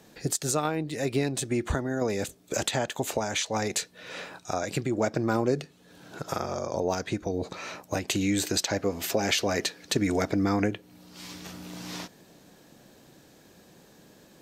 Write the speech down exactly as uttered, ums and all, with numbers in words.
It's designed, again, to be primarily a, a tactical flashlight. Uh, it can be weapon mounted. Uh, a lot of people like to use this type of a flashlight to be weapon mounted.